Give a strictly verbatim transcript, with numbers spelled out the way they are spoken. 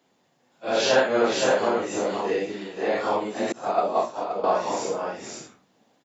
A shared membership committee committee then committees are about, are about compromise.